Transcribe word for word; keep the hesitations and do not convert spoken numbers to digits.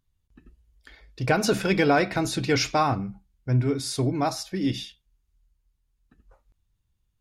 Die ganze Frickelei kannst du dir sparen, wenn du es so machst wie ich.